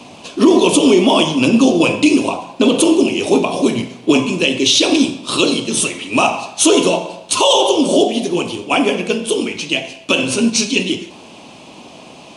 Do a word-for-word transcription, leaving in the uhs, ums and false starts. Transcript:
如果中美贸易能够稳定的话，那么中共也会把汇率稳定在一个相应合理的水平嘛。所以说，操纵货币这个问题，完全是跟中美之间本身之间的